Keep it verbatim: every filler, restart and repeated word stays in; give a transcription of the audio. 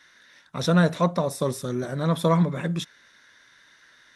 عشان هيتحط على الصلصه، لان انا بصراحه ما بحبش